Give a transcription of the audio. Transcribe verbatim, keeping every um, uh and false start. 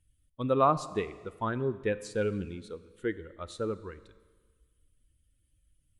On the last day, the final death ceremonies of the trigger are celebrated.